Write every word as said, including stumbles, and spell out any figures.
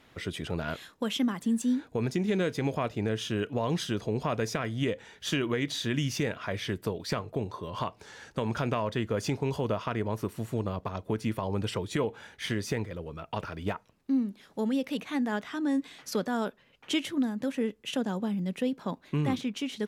我是曲胜男，我是马晶晶。我们今天的节目话题呢是王室童话的下一页是维持立宪还是走向共和哈。那我们看到这个新婚后的哈利王子夫妇呢，把国际访问的首秀是献给了我们澳大利亚。嗯，我们也可以看到他们所到之处呢，都是受到万人的追捧，但是支持的